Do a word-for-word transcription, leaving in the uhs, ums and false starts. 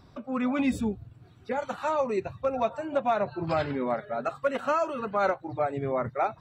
پورې ونیسو چې هر د خاورې د خپل وطن دپاره قرباني مې ورکړه، د خپلې خاورې دپاره قرباني مې ورکړه.